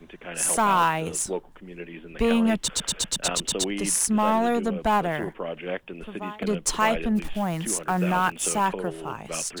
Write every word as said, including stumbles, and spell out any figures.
to kind of help Size. out the local communities in the Being county. A um, so we the smaller the better. Project, and the city's going to type and points are not sacrificed.